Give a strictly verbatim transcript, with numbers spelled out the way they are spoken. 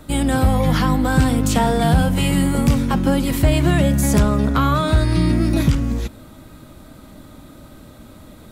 You know how much I love you. I put your favorite song on.